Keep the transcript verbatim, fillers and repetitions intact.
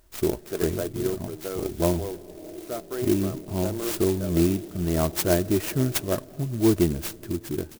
Sure. That is ideal for those who suffering from also need from the outside the assurance of our own worthiness to exist.